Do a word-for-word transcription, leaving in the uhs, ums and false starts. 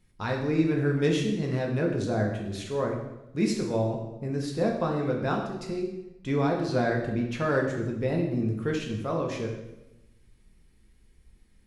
I believe in her mission and have no desire to destroy. Least of all, in the step I am about to take, do I desire to be charged with abandoning the Christian fellowship.